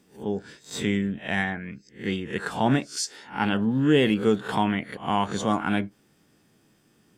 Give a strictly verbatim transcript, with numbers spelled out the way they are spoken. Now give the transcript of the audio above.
to um, the the comics, and a really good comic arc as well, and a